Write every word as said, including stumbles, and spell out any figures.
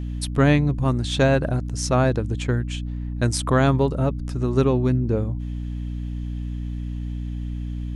sprang upon the shed at the side of the church, and scrambled up to the little window.